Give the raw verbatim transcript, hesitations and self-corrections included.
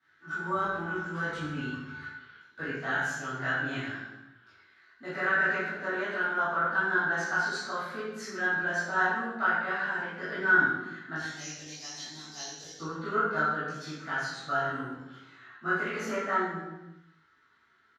dua puluh dua Juli, berita selengkapnya. Negara bagian Victoria telah melaporkan enam belas kasus covid sembilan belas baru pada hari keenam, menandai peningkatan enam kali berturut-turut double digit kasus baru. Menteri Kesehatan